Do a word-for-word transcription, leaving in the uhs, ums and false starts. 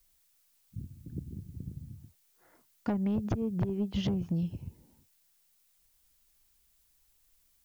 комедия девять жизней